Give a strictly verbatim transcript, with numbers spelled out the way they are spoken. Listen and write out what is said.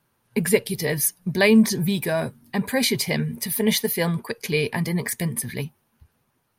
Executives blamed Viggo and pressured him to finish the film quickly and inexpensively.